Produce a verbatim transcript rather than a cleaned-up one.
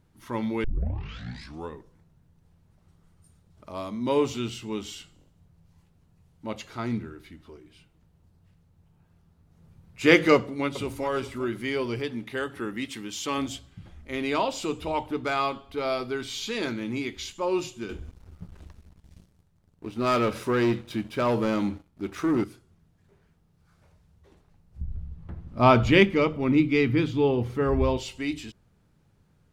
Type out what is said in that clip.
from which Moses wrote. Uh, Moses was much kinder, if you please. Jacob went so far as to reveal the hidden character of each of his sons, and he also talked about uh, their sin, and he exposed it. Was not afraid to tell them the truth. Uh, Jacob, when he gave his little farewell speech,